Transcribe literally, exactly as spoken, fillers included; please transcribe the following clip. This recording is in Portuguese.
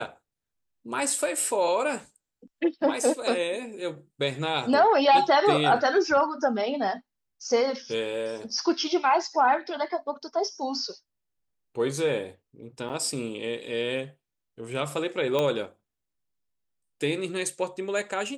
Mas foi fora. Mas é, eu, Bernardo, Não, e até no, entendo. até no jogo também, né? Você f- É, discutir demais com o árbitro, daqui a pouco tu tá expulso. pois é. Então, assim, é, é- eu já falei pra ele, olha, tênis não é esporte de molecagem,